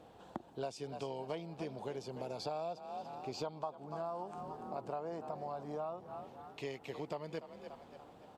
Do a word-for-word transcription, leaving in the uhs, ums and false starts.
Las ciento veinte mujeres embarazadas que se han vacunado a través de esta modalidad que, que justamente